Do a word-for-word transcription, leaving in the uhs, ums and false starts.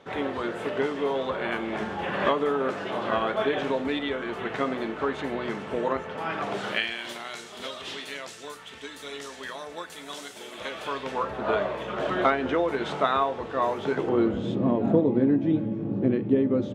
Working with Google and other uh, digital media is becoming increasingly important, and I know that we have work to do there. We are working on it, but we have further work to do. I enjoyed his style because it was uh, full of energy, and it gave us